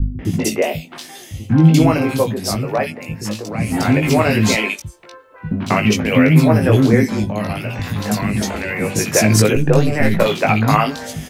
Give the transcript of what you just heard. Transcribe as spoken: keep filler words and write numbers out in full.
today. If you want to be focused on the right things at the right time, if you want to understand entrepreneur, if you want to know where you are on the path to entrepreneurial success, go to billionaire code dot com